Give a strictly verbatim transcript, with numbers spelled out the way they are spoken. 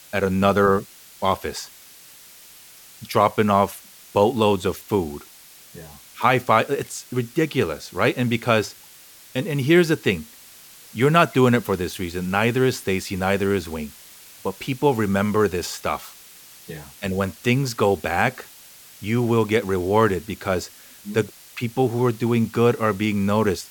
at another office, dropping off boatloads of food. Yeah. High five. It's ridiculous, right? And because, and, and here's the thing. You're not doing it for this reason. Neither is Stacy, neither is Wing. But people remember this stuff. Yeah. And when things go back, you will get rewarded because the people who are doing good are being noticed.